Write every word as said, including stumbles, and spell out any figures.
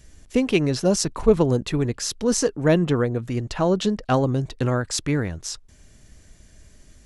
Thinking is thus equivalent to an explicit rendering of the intelligent element in our experience.